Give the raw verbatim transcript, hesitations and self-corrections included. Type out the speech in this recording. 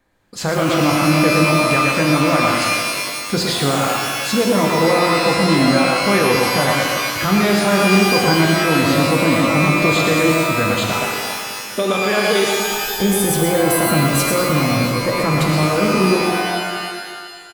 裁判所の判決の逆転があります。トゥスク氏は、すべてのポーランド国民が声を聞かれ、歓迎されると感じるようにすることにコミットしていると述べました。どうぞ、This is really something extraordinary that come tomorrow.